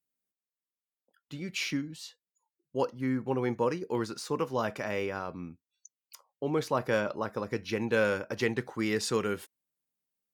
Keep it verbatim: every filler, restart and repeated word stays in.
do you choose what you want to embody, or is it sort of like a um, almost like a like a like a gender a gender queer sort of